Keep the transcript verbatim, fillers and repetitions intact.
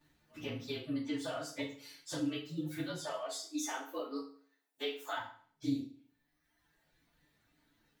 gennem kirken, men det er jo så også, at som magien flytter sig også i samfundet væk fra de